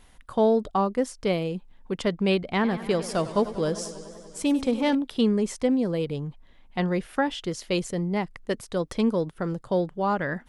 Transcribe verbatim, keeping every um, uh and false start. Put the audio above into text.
cold August day, which had made Anna feel so hopeless, seemed to him keenly stimulating, and refreshed his face and neck that still tingled from the cold water.